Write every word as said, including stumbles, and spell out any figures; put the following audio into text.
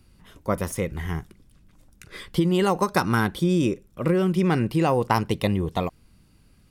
กว่าจะเสร็จนะฮะทีนี้เราก็กลับมาที่เรื่องที่มันที่เราตามติดกันอยู่ตลอด